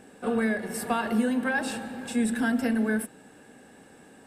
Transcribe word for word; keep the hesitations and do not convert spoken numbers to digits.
Aware spot healing brush, choose content aware.